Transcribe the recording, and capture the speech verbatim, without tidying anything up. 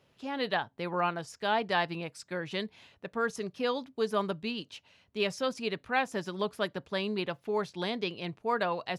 Canada. They were on a skydiving excursion. The person killed was on the beach. The Associated Press says it looks like the plane made a forced landing in Porto as